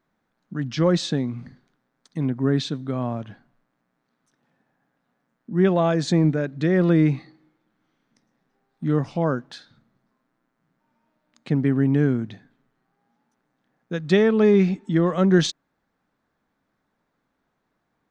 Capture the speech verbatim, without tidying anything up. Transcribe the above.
rejoicing in the grace of God, realizing that daily your heart can be renewed, that daily your understanding